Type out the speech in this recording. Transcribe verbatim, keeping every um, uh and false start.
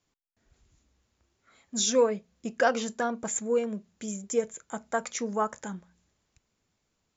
джой и как же там по своему пиздец а так чувак там